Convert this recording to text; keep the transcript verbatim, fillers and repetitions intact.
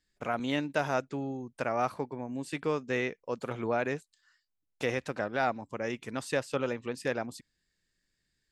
herramientas a tu trabajo como músico de otros lugares, que es esto que hablábamos por ahí, que no sea solo la influencia de la música